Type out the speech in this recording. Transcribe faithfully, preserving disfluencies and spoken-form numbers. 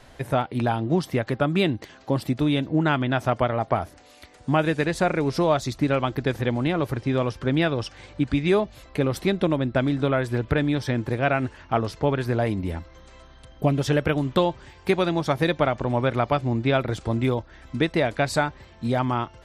y la angustia, que también constituyen una amenaza para la paz. Madre Teresa rehusó asistir al banquete ceremonial ofrecido a los premiados y pidió que los ciento noventa mil dólares del premio se entregaran a los pobres de la India. Cuando se le preguntó qué podemos hacer para promover la paz mundial, respondió: vete a casa y ama